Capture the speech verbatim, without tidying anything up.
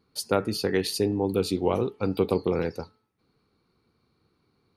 Ha estat i segueix sent molt desigual en tot el planeta.